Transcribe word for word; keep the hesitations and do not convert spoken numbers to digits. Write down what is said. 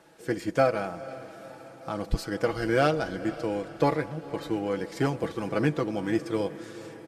Felicitar a, a nuestro secretario general, al Víctor Torres, ¿no?, por su elección, por su nombramiento como ministro